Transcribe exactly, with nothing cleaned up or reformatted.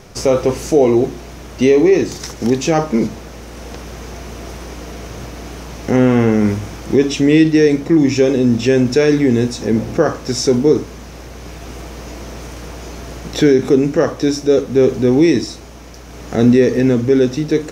start to follow their ways, which happened, um, which made their inclusion in Gentile units impracticable. So they couldn't practice the, the, the ways, and their inability to